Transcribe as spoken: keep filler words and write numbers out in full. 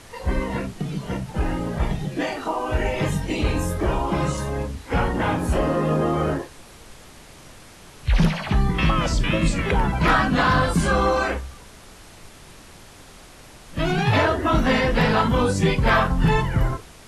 Mejores discos, Canal Sur. Más música, Canal Sur. El poder de la música.